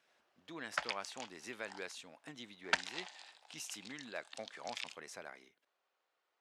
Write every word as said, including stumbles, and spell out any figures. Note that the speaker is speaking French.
D'où l'instauration des évaluations individualisées qui stimulent la concurrence entre les salariés.